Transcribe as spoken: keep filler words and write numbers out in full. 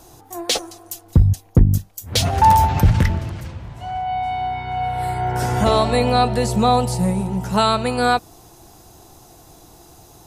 Climbing up this mountain, climbing up